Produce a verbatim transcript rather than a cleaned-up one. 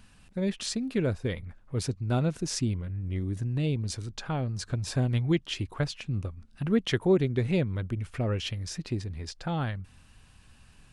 The most singular thing was that none of the seamen knew the names of the towns concerning which he questioned them, and which, according to him, had been flourishing cities in his time.